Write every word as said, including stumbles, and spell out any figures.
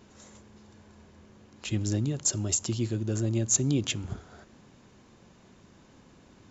Чем заняться мастики, когда заняться нечем?